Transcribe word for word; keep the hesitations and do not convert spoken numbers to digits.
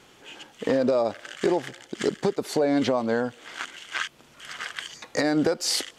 and uh, it'll put the flange on there. And that's